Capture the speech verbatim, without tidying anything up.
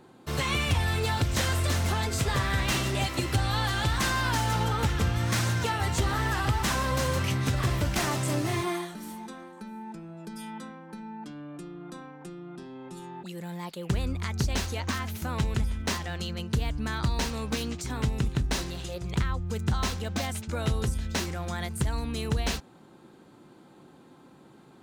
You don't like it when I check your iPhone. I don't even get my own ringtone. When you're heading out with all your best bros, you don't wanna tell me where